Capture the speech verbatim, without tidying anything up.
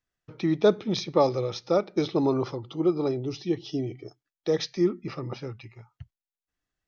L'activitat principal de l'estat és la manufactura de la indústria química, tèxtil i farmacèutica.